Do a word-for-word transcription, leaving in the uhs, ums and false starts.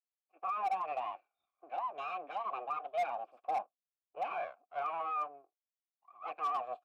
Go about it, Ed. Good, man, good. I'm glad to do it. This is cool. Yeah, um, I thought I was just